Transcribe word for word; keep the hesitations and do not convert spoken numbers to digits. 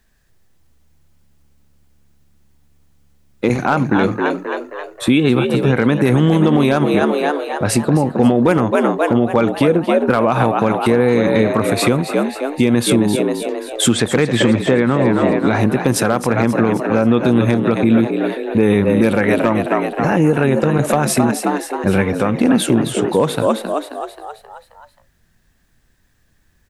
Es amplio. Sí, hay bastantes herramientas, es un mundo muy amplio, así como, como bueno, como cualquier trabajo, cualquier eh, profesión, tiene su, su secreto y su misterio, ¿no? La gente pensará, por ejemplo, dándote un ejemplo aquí, Luis, de, de reggaetón. Ay, el reggaetón es fácil, el reggaetón tiene su, su cosa.